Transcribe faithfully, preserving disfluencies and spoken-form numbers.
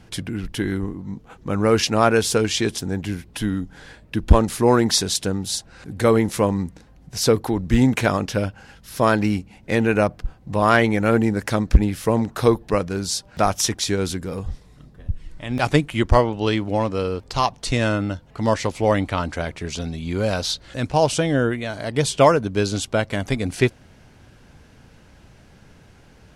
to, to Monroe Schneider Associates and then to, to DuPont Flooring Systems, going from the so-called bean counter, finally ended up buying and owning the company from Koch brothers about six years ago. Okay. And I think you're probably one of the top ten commercial flooring contractors in the U S And Paul Singer, I guess, started the business back, I think, in fifty